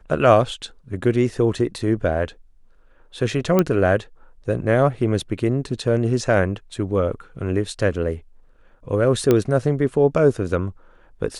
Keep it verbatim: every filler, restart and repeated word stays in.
At last the goody thought it too bad, so she told the lad that now he must begin to turn his hand to work and live steadily, or else there was nothing before both of them but